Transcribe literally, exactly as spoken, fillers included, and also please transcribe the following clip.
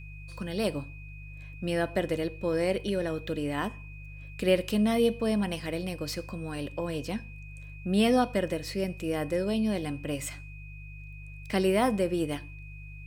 con el ego, miedo a perder el poder y o la autoridad, creer que nadie puede manejar el negocio como él o ella, miedo a perder su identidad de dueño de la empresa. Calidad de vida.